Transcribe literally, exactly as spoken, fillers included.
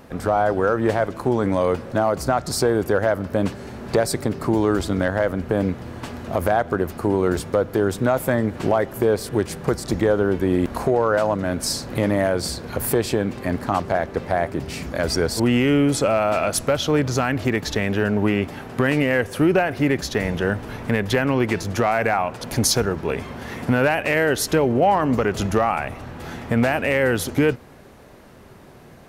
And dry wherever you have a cooling load. Now, it's not to say that there haven't been desiccant coolers and there haven't been evaporative coolers, but there's nothing like this which puts together the core elements in as efficient and compact a package as this. We use a, a specially designed heat exchanger, and we bring air through that heat exchanger, and it generally gets dried out considerably. Now that air is still warm, but it's dry, and that air is good